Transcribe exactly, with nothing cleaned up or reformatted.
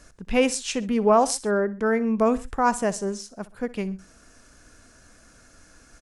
The paste should be well stirred during both processes of cooking.